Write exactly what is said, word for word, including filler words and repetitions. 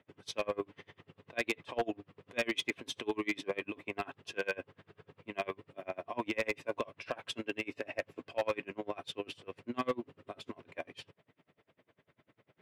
So they get told various different stories about looking at, uh, you know, uh, oh yeah, if they've got tracks underneath their heptapide and all that sort of stuff. No, that's not the case.